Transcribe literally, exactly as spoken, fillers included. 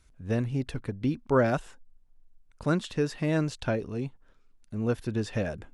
Then he took a deep breath, clenched his hands tightly, and lifted his head.